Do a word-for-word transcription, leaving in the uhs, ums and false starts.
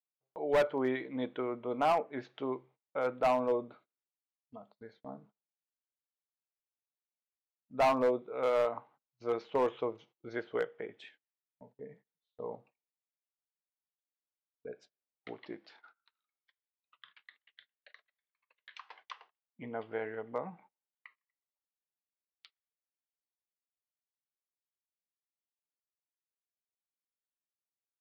what we need to do now is to uh, download, not this one, download uh, the source of this web page. Okay, so let's put it in a variable.